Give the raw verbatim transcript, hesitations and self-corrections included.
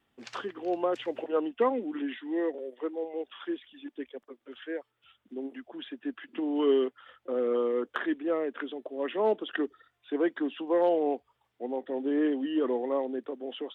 un très gros match en première mi-temps où les joueurs ont vraiment montré ce qu'ils étaient capables de faire. Donc du coup, c'était plutôt euh, euh, très bien et très encourageant parce que c'est vrai que souvent on, on entendait, oui, alors là on est pas bon sur